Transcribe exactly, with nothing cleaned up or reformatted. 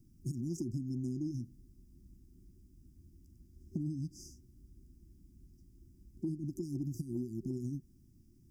อ่านหนังสือพิมพ์วันนี้ด้วยครับนี่นะมันกลายเป็นข่าวใหญ่ไปแล้ว